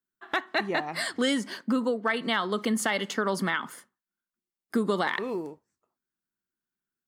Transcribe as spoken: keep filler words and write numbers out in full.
Yeah. Liz, Google right now, look inside a turtle's mouth. Google that. Ooh.